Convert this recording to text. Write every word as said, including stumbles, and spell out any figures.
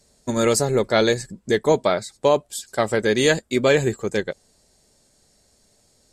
Numerosos locales de copas, pubs, cafeterías y varias discotecas.